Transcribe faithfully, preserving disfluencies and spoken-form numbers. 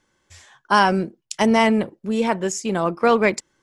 Um, and then we had this, you know, a grill great